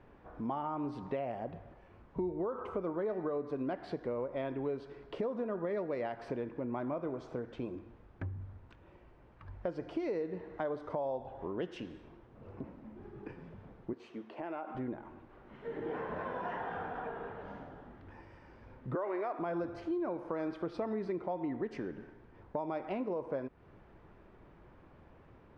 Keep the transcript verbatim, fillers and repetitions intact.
mom's dad, who worked for the railroads in Mexico and was killed in a railway accident when my mother was thirteen. As a kid, I was called Richie, which you cannot do now. Growing up, my Latino friends for some reason called me Richard, while my Anglo friends